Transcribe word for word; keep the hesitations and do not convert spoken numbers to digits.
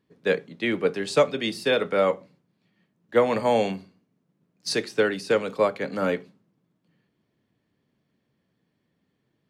that you do. But there's something to be said about going home six thirty, seven o'clock at night,